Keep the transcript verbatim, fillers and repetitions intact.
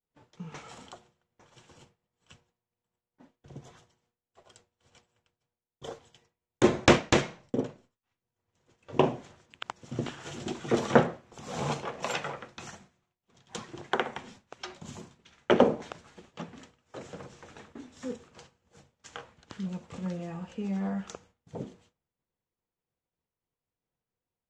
I'm going to put it out here.